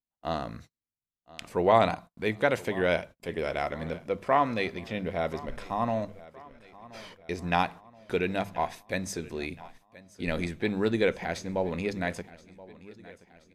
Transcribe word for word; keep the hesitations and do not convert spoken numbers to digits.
um, for a while, and they've got to figure out figure that out. I mean, the, the problem they, they continue to have is McConnell is not good enough offensively. You know, he's been really good at passing the ball, but when he has nights like